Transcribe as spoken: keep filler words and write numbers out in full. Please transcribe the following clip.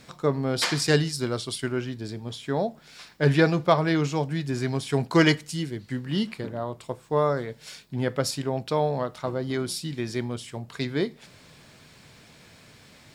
comme spécialiste de la sociologie des émotions. Elle vient nous parler aujourd'hui des émotions collectives et publiques. Elle a autrefois, il n'y a pas si longtemps, travaillé aussi les émotions privées.